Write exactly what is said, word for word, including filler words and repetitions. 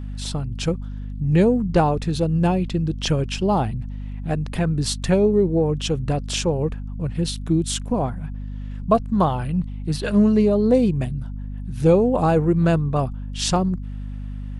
Sancho no doubt is a knight in the church line, and can bestow rewards of that sort on his good squire, but mine is only a layman, though I remember some